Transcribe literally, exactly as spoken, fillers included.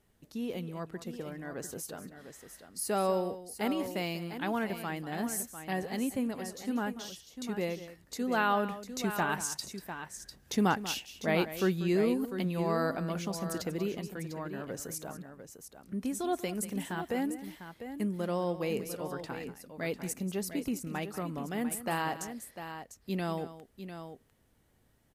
in your particular nervous system. So anything, I want to define this as anything that was too much, too big, too loud, too fast, too much, right? For you and your emotional sensitivity and for your nervous system. And these little things can happen in little ways over time, right? These can just be these micro moments that, you know, you know,